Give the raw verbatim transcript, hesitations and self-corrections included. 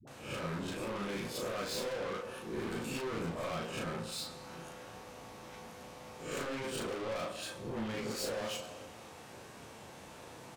Um, generally, what I saw is fewer than five turns. Turning to the left will make the slosh